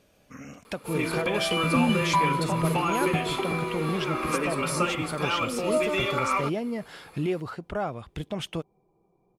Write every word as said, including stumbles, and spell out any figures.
Такой хороший умничный бомбардняк, при том, который нужно представить в очень хорошем свете противостояние левых и правых, при том, что